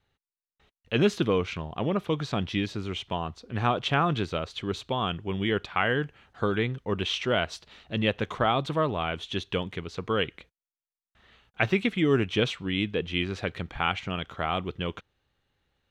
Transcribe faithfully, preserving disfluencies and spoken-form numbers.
In this devotional, I want to focus on Jesus' response and how it challenges us to respond when we are tired, hurting, or distressed, and yet the crowds of our lives just don't give us a break. I think if you were to just read that Jesus had compassion on a crowd with no